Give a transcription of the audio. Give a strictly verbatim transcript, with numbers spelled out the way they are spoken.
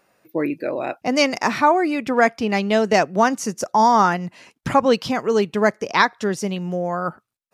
before you go up. And then how are you directing? I know that once it's on, probably can't really direct the actors anymore